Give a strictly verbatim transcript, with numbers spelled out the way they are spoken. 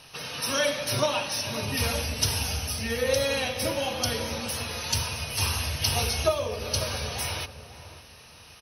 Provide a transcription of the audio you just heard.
Great touch, Makia. Yeah, come on, baby. Let's go.